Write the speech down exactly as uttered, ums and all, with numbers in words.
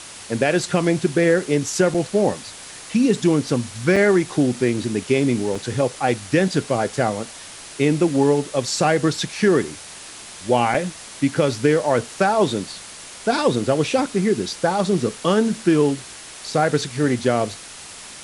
And that is coming to bear in several forms. He is doing some very cool things in the gaming world to help identify talent in the world of cybersecurity. Why? Because there are thousands, thousands, I was shocked to hear this, thousands of unfilled cybersecurity jobs